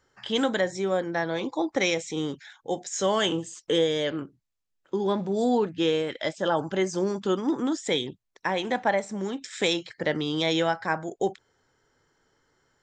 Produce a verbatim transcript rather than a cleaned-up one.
Aqui no Brasil eu ainda não encontrei, assim, opções, eh, o hambúrguer, eh, sei lá, um presunto, eu não não sei, ainda parece muito fake pra mim, aí eu acabo op